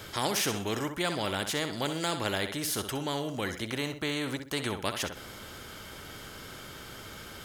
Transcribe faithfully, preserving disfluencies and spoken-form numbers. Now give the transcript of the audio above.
हांव शंबर रुपया मोलाचें मन्ना भलायकी सथू मावू मल्टीग्रेन पेय विकतें घेवपाक शकता?